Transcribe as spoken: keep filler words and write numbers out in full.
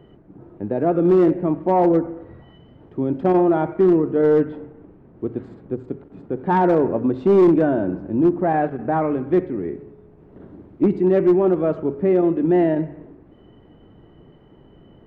and that other men come forward to intone our funeral dirge with the, the staccato of machine guns and new cries of battle and victory. Each and every one of us will pay on demand